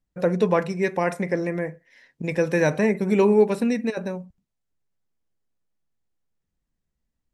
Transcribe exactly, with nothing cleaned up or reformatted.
तभी तो बाकी के पार्ट्स निकलने में निकलते जाते हैं, क्योंकि लोगों को पसंद ही इतने आते हैं वो।